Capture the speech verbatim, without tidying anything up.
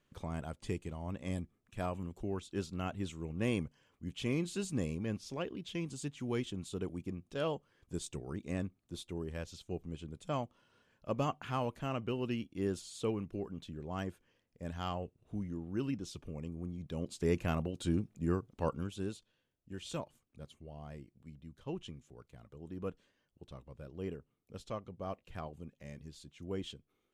client I've taken on, and Calvin, of course, is not his real name. We've changed his name and slightly changed the situation so that we can tell this story, and the story has his full permission to tell, about how accountability is so important to your life and how who you're really disappointing when you don't stay accountable to your partners is yourself. That's why we do coaching for accountability, but we'll talk about that later. Let's talk about Calvin and his situation.